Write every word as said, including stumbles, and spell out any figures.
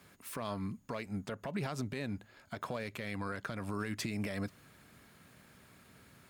from Brighton. There probably hasn't been a quiet game or a kind of a routine game.